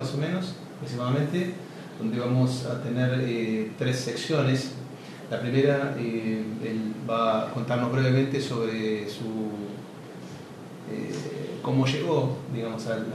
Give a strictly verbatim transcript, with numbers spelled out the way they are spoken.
más o menos, aproximadamente, donde vamos a tener eh, tres secciones. La primera, eh, él va a contarnos brevemente sobre su eh, cómo llegó, digamos, al